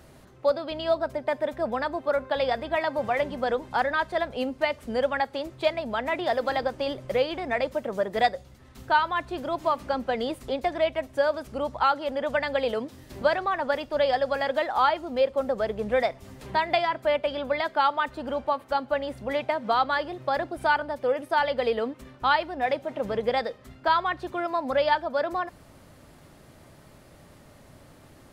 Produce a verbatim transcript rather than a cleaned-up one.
பொது விநியோக திட்டத்திற்கு உணவுப் பொருட்களை அதிகளவு வழங்கி வரும் அருணாச்சலம் இம்பேக்ஸ் நிறுவனத்தின் சென்னை மண்ணடி அலுவலகத்தில் ரெய்டு நடைபெற்று வருகிறது. Kamakshi group of companies, integrated service group ஆகிய நிறுவனங்களிலும் வருமான வரித்துறை அலுவலர்கள் ஆய்வு மேற்கொண்டு வருகின்றனர். தண்டையார்பேட்டையில் உள்ள காமாட்சி குரூப் ஆஃப் கம்பெனிஸ் உள்ளிட்ட பாமாயில் பருப்பு சார்ந்த தொழிற்சாலைகளிலும் ஆய்வு நடைபெற்று வருகிறது. காமாட்சி குழுமம் முறையாக வருமான